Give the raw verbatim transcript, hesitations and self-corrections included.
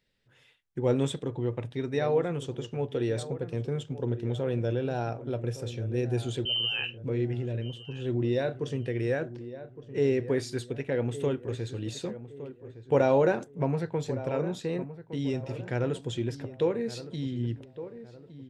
Igual no se preocupe, a partir de Igual no ahora se preocupe, nosotros a como partir de autoridades ahora competentes nosotros nos como comprometimos a autoridades brindarle competentes nos la, la comprometimos a prestación de, brindarle de su la, la seguridad. prestación Voy- de, de su Vigilaremos por su seguridad. seguridad, por su Vigilaremos por su integridad, seguridad, por su eh, integridad, pues después de que hagamos todo eh, el pues proceso, después de que ¿listo? hagamos todo el proceso, Por ¿listo? ahora vamos a Por ahora concentrarnos en vamos a, con- por ahora identificar a los vamos a posibles identificar a los captores posibles y captores